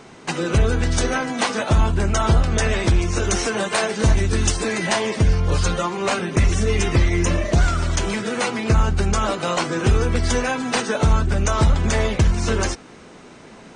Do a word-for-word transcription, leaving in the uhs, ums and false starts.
Dırı bitiren gece adına mey, sıra sıra derler düzdü hey, boş adamlar bizliydi. Yüreğimin adına kaldırı bitiren gece adına mey, sıra